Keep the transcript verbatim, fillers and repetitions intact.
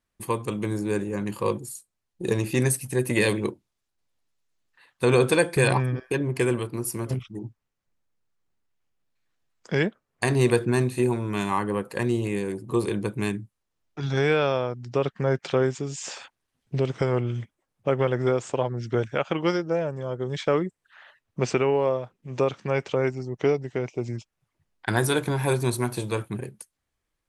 مفضل بالنسبة لي يعني خالص. يعني في ناس كتير تيجي قبله. طب لو قلت لك أحسن مم. فيلم كده الباتمان سمعته فيه، ايه أنهي باتمان فيهم عجبك؟ أنهي جزء الباتمان؟ اللي هي The Dark Knight Rises. دول كانوا ال- أجمل أجزاء الصراحة بالنسبة لي. آخر جزء ده يعني ما عجبنيش أوي، بس اللي هو Dark Knight Rises وكده دي كانت لذيذة. أنا عايز أقول لك إن أنا لحد دلوقتي ما سمعتش دارك نايت.